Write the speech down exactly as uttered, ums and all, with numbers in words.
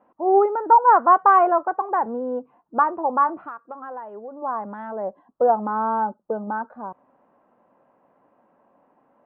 อุ๊ย มันต้องแบบว่าไปแล้วก็ต้องแบบมีบ้านพงบ้านพัก ต้องอะไรวุ่นวายมากเลย เปลืองมาก เปลืองมากค่ะ